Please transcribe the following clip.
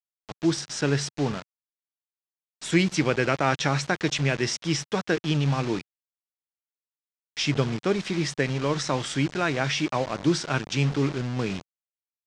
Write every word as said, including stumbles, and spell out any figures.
pus să le spună: suiți-vă de data aceasta, căci mi-a deschis toată inima lui. Și domnitorii filistenilor s-au suit la ea și au adus argintul în mâini.